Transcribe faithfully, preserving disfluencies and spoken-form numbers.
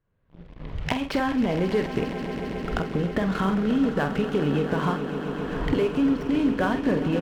H R manager سے اپنی تنخواہ میں اضافے کے لیے کہا، لیکن اس نے انکار کر دیا